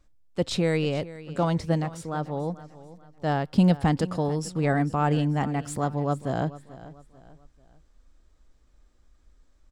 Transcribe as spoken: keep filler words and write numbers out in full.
the Chariot, we're going to the next level. The King of Pentacles, we are embodying that next level of the